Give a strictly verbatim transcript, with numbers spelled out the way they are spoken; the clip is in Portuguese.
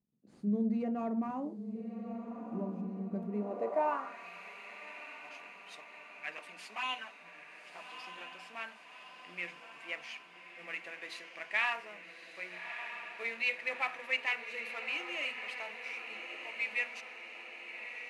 Se num dia normal, eles nunca viriam até cá. Só mais ao fim de semana, estávamos assim durante a semana, mesmo viemos, meu marido também veio sempre para casa, foi, foi um dia que deu para aproveitarmos em família e para estarmos e convivermos